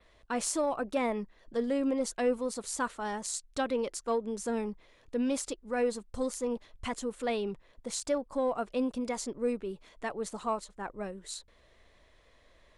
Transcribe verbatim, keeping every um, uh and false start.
I saw again the luminous ovals of sapphire studding its golden zone, the mystic rows of pulsing petal flame, the still core of incandescent ruby that was the heart of that rose.